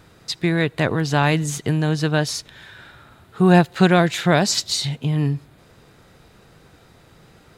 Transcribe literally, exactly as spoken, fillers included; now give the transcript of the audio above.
spirit that resides in those of us who have put our trust in